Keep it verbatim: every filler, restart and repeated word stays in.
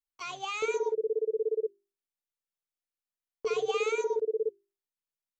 Sayang. Sayang.